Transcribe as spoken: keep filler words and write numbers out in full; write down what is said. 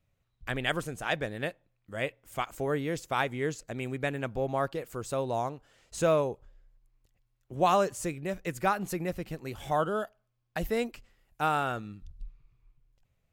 I mean, ever since I've been in it, right? F- four years, five years. I mean, we've been in a bull market for so long. So while it's signif- it's gotten significantly harder, I think, um,